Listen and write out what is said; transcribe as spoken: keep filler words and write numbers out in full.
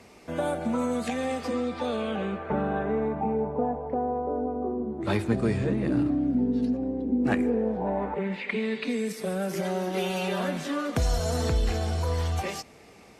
Life में कोई है या नहीं?